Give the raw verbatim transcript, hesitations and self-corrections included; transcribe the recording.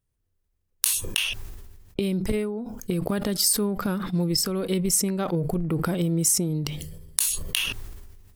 Empeewo ekwata kisooka mu bisolo ebisinga okudduka emisinde.